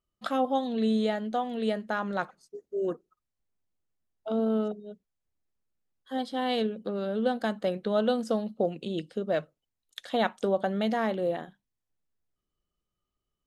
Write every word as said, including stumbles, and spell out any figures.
เข้าห้องเรียนต้องเรียนตามหลักสูตรเออใช่ใช่เออเรื่องการแต่งตัวเรื่องทรงผมอีกคือแบบขยับตัวกันไม่ได้เลยอ่ะ